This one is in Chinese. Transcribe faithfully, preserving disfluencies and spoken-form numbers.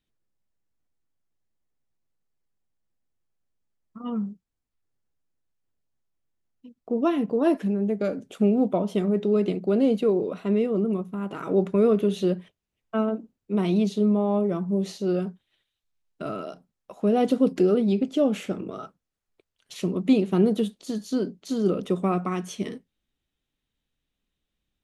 嗯，国外国外可能那个宠物保险会多一点，国内就还没有那么发达。我朋友就是他买一只猫，然后是呃回来之后得了一个叫什么什么病，反正就是治治治了就花了八千。